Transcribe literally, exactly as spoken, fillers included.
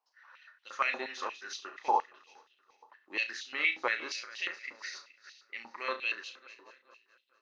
The findings of this report. We are dismayed by the statistics employed by this report.